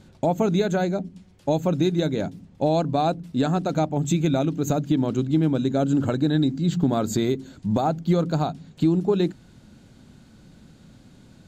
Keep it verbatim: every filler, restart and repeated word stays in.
offer दिया जाएगा, offer दे दिया गया और बात यहां तक आ पहुंची कि लालू प्रसाद की मौजूदगी में मल्लिकार्जुन खड़गे ने नीतीश कुमार से बात की और कहा कि उनको लेकर